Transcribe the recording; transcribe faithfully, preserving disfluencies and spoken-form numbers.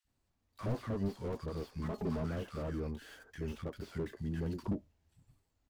Austragungsort war das Magma Night Stadion im Stadtbezirk Minamiku.